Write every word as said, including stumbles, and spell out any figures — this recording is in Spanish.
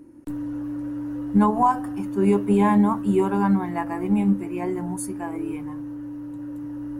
Nowak estudió piano y órgano en la Academia Imperial de Música de Viena.